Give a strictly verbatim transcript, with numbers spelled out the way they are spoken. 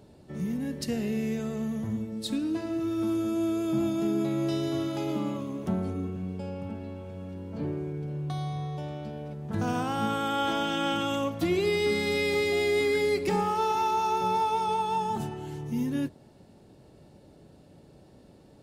In a day or two, I'll be gone in a